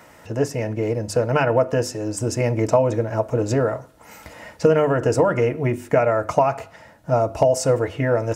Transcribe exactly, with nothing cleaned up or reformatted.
to this AND gate, and so no matter what this is, this AND gate's always going to output a zero. So then over at this OR gate, we've got our clock uh, pulse over here on this